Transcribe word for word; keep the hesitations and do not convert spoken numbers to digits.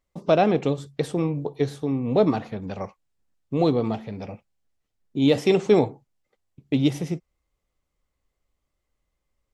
parámetros es un, es un buen margen de error, muy buen margen de error. Y así nos fuimos. Y ese